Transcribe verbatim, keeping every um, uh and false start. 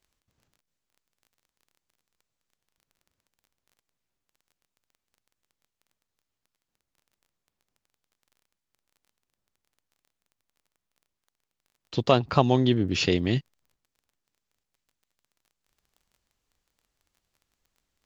Tutankamon gibi bir şey mi?